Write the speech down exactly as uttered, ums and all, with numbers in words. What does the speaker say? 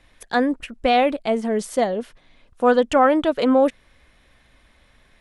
unprepared as herself for the torrent of emotion